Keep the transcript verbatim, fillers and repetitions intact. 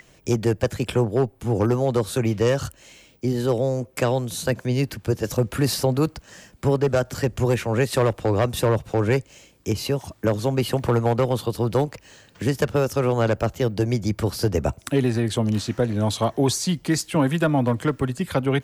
et de Patrick Lobreau pour Le Monde Or Solidaire. Ils auront quarante-cinq minutes ou peut-être plus sans doute pour débattre et pour échanger sur leur programme, sur leurs projets et sur leurs ambitions pour le Monde Or. On se retrouve donc juste après votre journal à partir de midi pour ce débat. Et les élections municipales, il en sera aussi question évidemment dans le club politique Radio